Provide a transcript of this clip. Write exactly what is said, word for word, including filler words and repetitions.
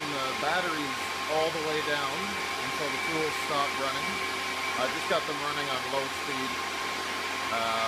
the batteries all the way down until the tools stop running. I just got them running on low speed. Uh,